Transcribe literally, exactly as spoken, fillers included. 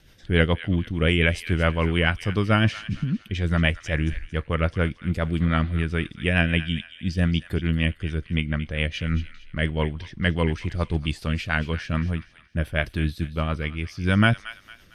főleg a kultúra élesztővel való játszadozás, uh-huh. és ez nem egyszerű. Gyakorlatilag inkább úgy mondanám, hogy ez a jelenlegi üzemi körülmények között még nem teljesen megvalós, megvalósítható biztonságosan, hogy ne fertőzzük be az egész üzemet.